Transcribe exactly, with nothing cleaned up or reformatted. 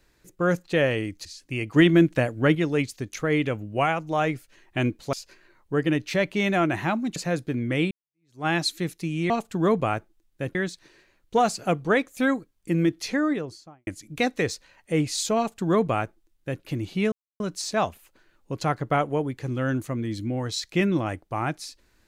birthday, the agreement that regulates the trade of wildlife and plants. We're going to check in on how much has been made these last fifty years. Soft robot that here's plus a breakthrough in materials science. Get this, a soft robot that can heal itself. We'll talk about what we can learn from these more skin-like bots.